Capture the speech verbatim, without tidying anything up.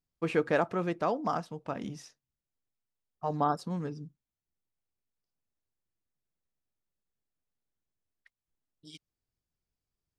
Poxa, eu quero aproveitar ao máximo o país. Ao máximo mesmo.